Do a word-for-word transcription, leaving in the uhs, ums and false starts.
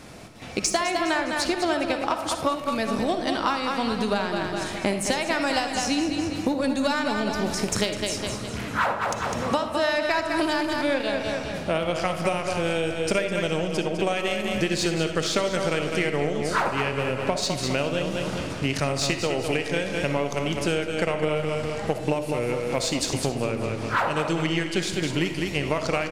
Ik sta hier vandaag op Schiphol en ik heb afgesproken met Ron en Arjen van de douane. En zij gaan mij laten zien hoe een douanehond wordt getraind. Wat uh, gaat er vandaag gebeuren? Uh, we gaan vandaag uh, trainen met een hond in opleiding. Dit is een uh, personengerelateerde hond. Die hebben een passieve melding. Die gaan zitten of liggen en mogen niet uh, krabben of blaffen als ze iets gevonden hebben. En dat doen we hier tussen het publiek in wachtrij.